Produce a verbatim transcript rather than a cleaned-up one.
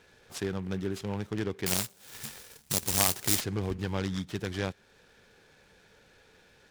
Jenom v neděli jsme mohli chodit do kina na pohádky, když jsem byl hodně malý dítě, takže já